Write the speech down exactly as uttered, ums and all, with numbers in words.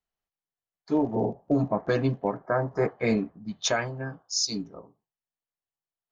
Tuvo un papel importante en "The China Syndrome".